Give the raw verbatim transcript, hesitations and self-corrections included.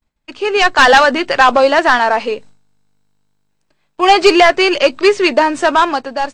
देखील या कालावधीत राबविला जाणार आहे। पुणे जिल्ह्यातील एकवीस विधानसभा मतदार